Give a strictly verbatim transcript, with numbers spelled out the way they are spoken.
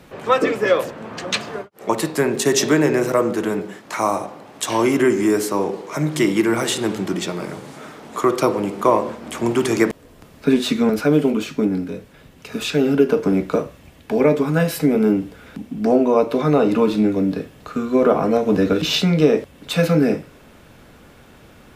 그만 찍으세요. 어쨌든 제 주변에 있는 사람들은 다 저희를 위해서 함께 일을 하시는 분들이잖아요. 그렇다 보니까 정도 되게 사실 지금은 삼 일 정도 쉬고 있는데 계속 시간이 흐르다 보니까 뭐라도 하나 했으면은 무언가가 또 하나 이루어지는 건데 그거를 안 하고 내가 쉰 게 최선의